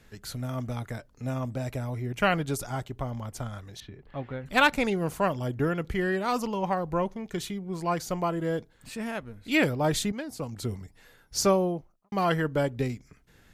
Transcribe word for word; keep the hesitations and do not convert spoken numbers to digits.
Like, so now I'm back at now I'm back out here trying to just occupy my time and shit. Okay. And I can't even front. Like during the period, I was a little heartbroken because she was like somebody that shit happens. Yeah, like she meant something to me. So I'm out here back dating.